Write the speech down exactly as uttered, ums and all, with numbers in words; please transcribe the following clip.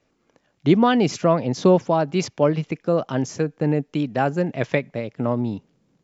Demand is strong and so far this political uncertainty doesn't affect the economy